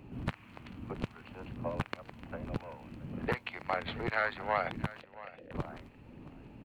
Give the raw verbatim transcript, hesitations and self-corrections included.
Nick, you might sweetheart your wife.